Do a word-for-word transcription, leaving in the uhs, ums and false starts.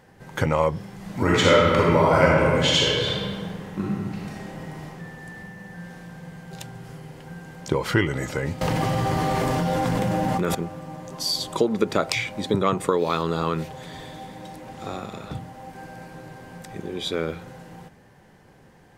Can I reach out and put my hand on his chest? Mm. Do I feel anything? Nothing. It's cold to the touch. He's been gone for a while now, and uh, there's a